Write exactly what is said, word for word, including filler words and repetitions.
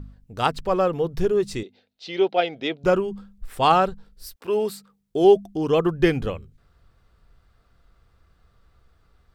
গাছপালার মধ্যে রয়েছে চির পাইন দেবদারু, ফার, স্প্রুস, ওক ও রডোডেনড্রন।